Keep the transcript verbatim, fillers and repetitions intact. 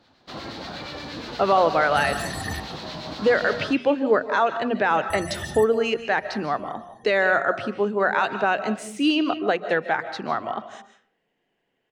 of all of our lives. There are people who are out and about and totally back to normal. There are people who are out and about and seem like they're back to normal.